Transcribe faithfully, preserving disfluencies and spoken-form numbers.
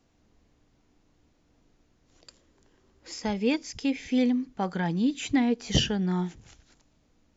советский фильм пограничная тишина